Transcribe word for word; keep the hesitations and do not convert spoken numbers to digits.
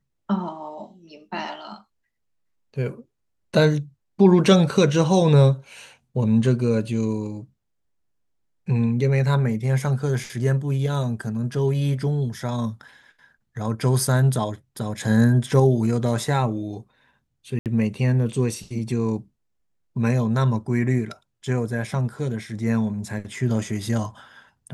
哦，明白了。对，但是步入正课之后呢，我们这个就嗯，因为他每天上课的时间不一样，可能周一中午上，然后周三早早晨，周五又到下午，所以每天的作息就没有那么规律了。只有在上课的时间，我们才去到学校，